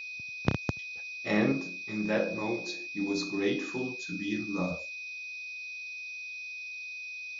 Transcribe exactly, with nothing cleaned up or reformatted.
And in that mode he was grateful to be in love.